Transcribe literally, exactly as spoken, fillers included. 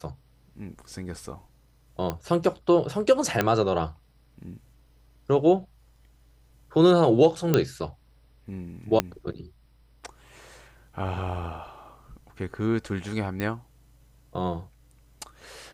음, 못생겼어. 어 성격도 성격은 잘 맞아 너랑. 음, 그러고 돈은 한 오억 정도 있어. 음, 모아둔 음. 돈이. 아, 오케이. 그 둘 중에 한 명? 어